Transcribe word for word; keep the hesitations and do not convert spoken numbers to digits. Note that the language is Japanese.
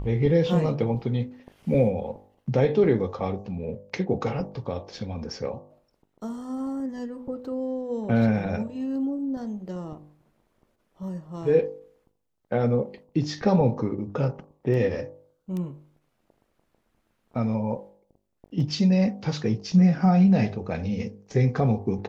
レギュレーションなんて本当にもう大統領が変わるともう結構ガラッと変わってしまうんですよ。ああ、なるほど。そうえいうもんなんだ。はいえはい。で、あの、いち科目受かって、うん。あの、いちねん、確かいちねんはん以内とかに全科目